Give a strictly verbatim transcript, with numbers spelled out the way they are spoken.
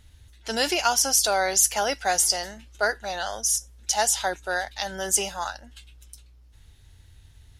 The movie also stars Kelly Preston, Burt Reynolds, Tess Harper, and Lindsay Haun.